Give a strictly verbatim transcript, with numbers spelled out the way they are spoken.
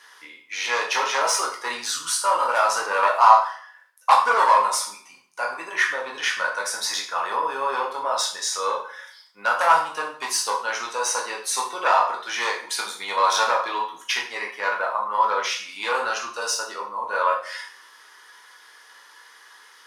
že George Russell, který zůstal na dráze déle a apeloval na svůj tým, tak vydržme, vydržme, tak jsem si říkal, jo, jo, jo, to má smysl, natáhni ten pit stop na žluté sadě, co to dá, protože už jsem zmiňovala řada pilotů, včetně Ricciarda a mnoho dalších, jeli na žluté sadě o mnoho déle.